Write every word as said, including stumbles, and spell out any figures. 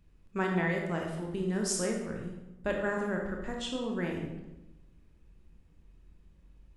My married life will be no slavery, but rather a perpetual reign.